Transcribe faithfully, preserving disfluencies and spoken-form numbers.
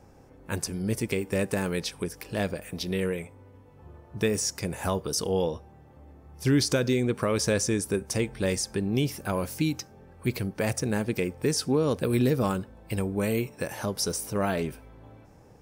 and to mitigate their damage with clever engineering. This can help us all. Through studying the processes that take place beneath our feet, we can better navigate this world that we live on in a way that helps us thrive.